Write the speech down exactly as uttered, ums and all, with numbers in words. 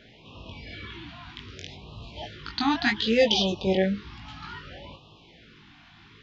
кто такие джокеры